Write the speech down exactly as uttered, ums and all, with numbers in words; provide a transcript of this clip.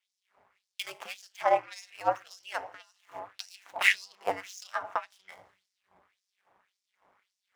In the case of Telegram, it was only a plus, but it's true, it was so unfortunate.